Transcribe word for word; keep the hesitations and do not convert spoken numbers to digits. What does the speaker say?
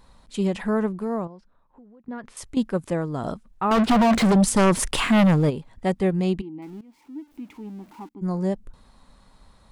She had heard of girls who would not speak of their love, arguing to themselves cannily that there may be many a slip between the cup and the lip.